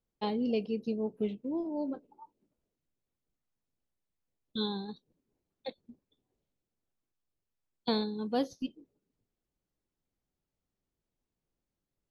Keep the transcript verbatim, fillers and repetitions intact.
प्यारी लगी थी वो खुशबू वो मतलब। हाँ। हाँ बस ये-